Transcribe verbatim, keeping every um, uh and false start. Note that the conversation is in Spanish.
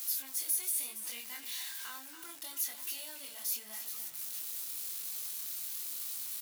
Los franceses se entregan a un brutal saqueo de la ciudad.